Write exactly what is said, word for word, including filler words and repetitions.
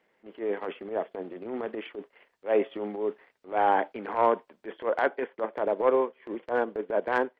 اینی که هاشمی رفسنجانی اومده شد رئیس جمهور و اینها به سرعت اصلاح طلب‌ها رو شروع کردن به زدن